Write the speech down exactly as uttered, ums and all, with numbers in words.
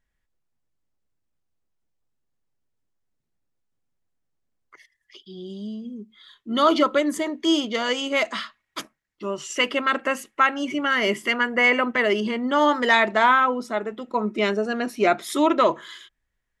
Sí. No, yo pensé en ti, yo dije, "Ah, yo sé que Marta es panísima de este Mandelon", pero dije, no, la verdad, abusar de tu confianza se me hacía absurdo.